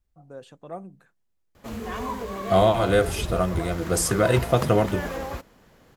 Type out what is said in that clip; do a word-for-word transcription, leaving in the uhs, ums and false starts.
شطرنج. اه ليا في الشطرنج جامد، بس بقالي فترة برضو